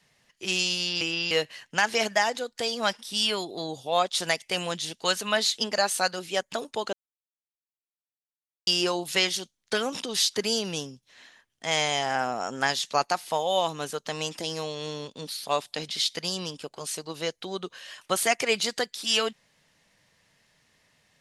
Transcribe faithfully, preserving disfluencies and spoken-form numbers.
E, na verdade, eu tenho aqui o, o Hot, né, que tem um monte de coisa, mas engraçado, eu via tão pouco e eu vejo tanto streaming é, nas plataformas. Eu também tenho um, um software de streaming que eu consigo ver tudo. Você acredita que eu